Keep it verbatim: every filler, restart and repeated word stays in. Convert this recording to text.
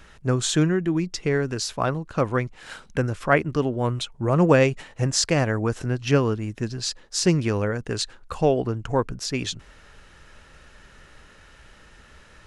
No sooner do we tear this final covering than the frightened little ones run away and scatter with an agility that is singular at this cold and torpid season.